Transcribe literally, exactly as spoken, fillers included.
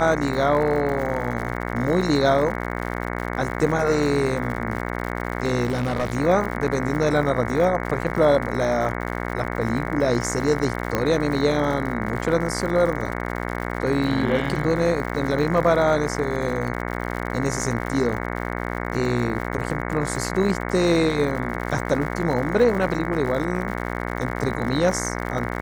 ligado, muy ligado al tema de, de la narrativa, dependiendo de la narrativa. Por ejemplo, la, la, las películas y series de historia a mí me llaman mucho la atención, la verdad. Estoy mm. igual que tú en, en la misma parada en ese, en ese sentido. Eh, por ejemplo, no sé si tú viste Hasta el último hombre, una película igual, entre comillas,